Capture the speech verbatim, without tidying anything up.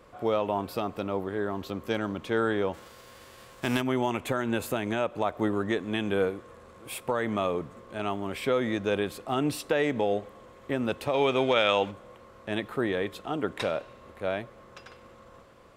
weld on something over here on some thinner material. And then we want to turn this thing up like we were getting into spray mode. And I want to show you that it's unstable in the toe of the weld and it creates undercut, okay?